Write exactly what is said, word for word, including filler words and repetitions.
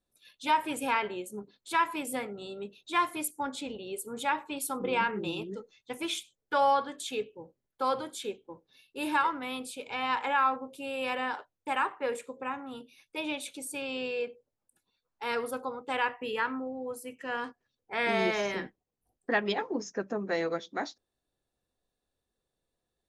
Já fiz realismo, já fiz anime, já fiz pontilhismo, já fiz sombreamento, uhum. já fiz todo tipo, todo tipo. E realmente é, era algo que era terapêutico para mim. Tem gente que se é, usa como terapia a música. É... Isso. Para mim, a música também, eu gosto bastante.